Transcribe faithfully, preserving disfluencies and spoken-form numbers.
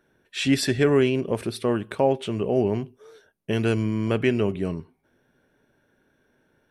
She is the heroine of the story "Cult on the Owen" in the Mabinogion.